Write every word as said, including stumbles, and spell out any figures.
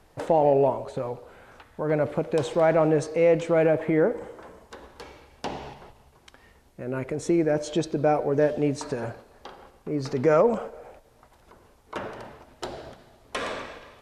follow along. So we're going to put this right on this edge right up here. And I can see that's just about where that needs to, needs to go.